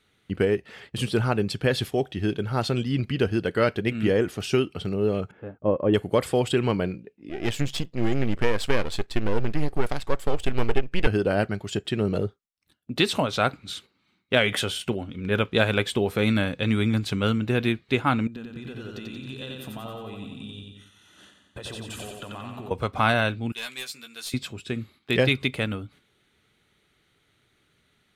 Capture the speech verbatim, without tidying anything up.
I P A. Jeg synes, den har den tilpasse frugtighed. Den har sådan lige en bitterhed, der gør, at den ikke mm. bliver alt for sød og sådan noget. Og, ja. og, og jeg kunne godt forestille mig, man, jeg synes tit, New England I P A er svært at sætte til mad, men det her kunne jeg faktisk godt forestille mig med den bitterhed, der er, at man kunne sætte til noget mad. Det tror jeg sagtens. Jeg er jo ikke så stor, jamen netop, jeg er heller ikke stor fan af, af New England til mad, men det her, det, det har nemlig det, det, det, det, det er alt for meget over i, i passionsfrugt og mango og papaya og alt muligt. Det er mere sådan den der citrus ting. Det, ja. det, det kan noget.